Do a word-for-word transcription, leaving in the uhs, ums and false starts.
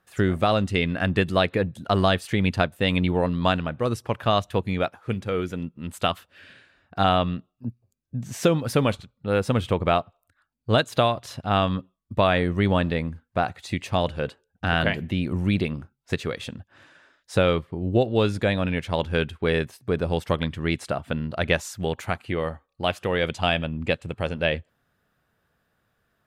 through Valentin and did like a, a live streaming type thing, and you were on mine and my brother's podcast talking about juntos and, and stuff. Um, so so much uh, so much to talk about. Let's start um, by rewinding back to childhood and okay. the reading situation. So what was going on in your childhood with with the whole struggling to read stuff? And I guess we'll track your life story over time and get to the present day.